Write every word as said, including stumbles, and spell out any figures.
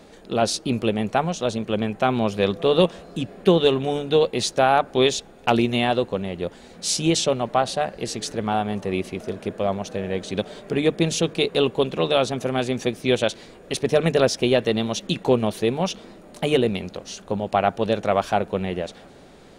las implementamos, las implementamos del todo y todo el mundo está pues alineado con ello. Si eso no pasa, es extremadamente difícil que podamos tener éxito. Pero yo pienso que el control de las enfermedades infecciosas, especialmente las que ya tenemos y conocemos, hay elementos como para poder trabajar con ellas.